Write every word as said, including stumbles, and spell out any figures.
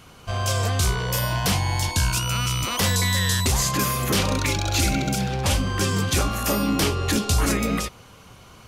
It's the Froggy G, hump and jump from root to creek.